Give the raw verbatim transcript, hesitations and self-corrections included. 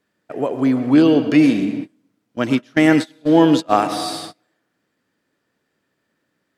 what we will be when he transforms us